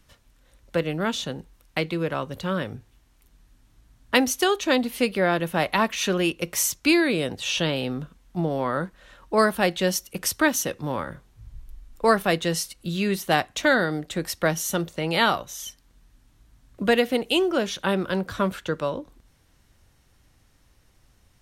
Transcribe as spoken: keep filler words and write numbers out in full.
But in Russian, I do it all the time. I'm still trying to figure out if I actually experience shame more, or if I just express it more, or if I just use that term to express something else. But if in English I'm uncomfortable,